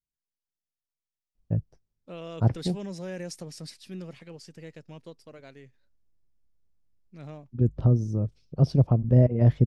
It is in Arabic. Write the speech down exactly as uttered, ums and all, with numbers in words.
فات. اه كنت بشوفه عارفه. وانا صغير يا اسطى، بس ما شفتش منه غير حاجه بسيطه كده، كانت ماما بتقعد تتفرج عليه. اه. بتهزر. اشرف عباية يا اخي